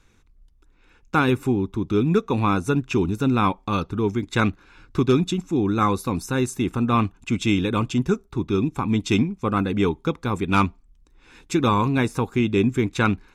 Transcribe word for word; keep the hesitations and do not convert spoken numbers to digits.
Tại phủ Thủ tướng nước Cộng hòa Dân chủ Nhân dân Lào ở thủ đô Viêng Chăn, Thủ tướng Chính phủ Lào Sỏm Say Sì Phan Đon chủ trì lễ đón chính thức Thủ tướng Phạm Minh Chính và đoàn đại biểu cấp cao Việt Nam. Trước đó, ngay sau khi đến Viêng Chăn,